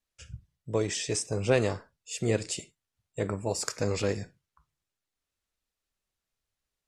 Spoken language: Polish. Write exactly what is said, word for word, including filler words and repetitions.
Boisz się stężenia, śmierci, jak wosk tężeje.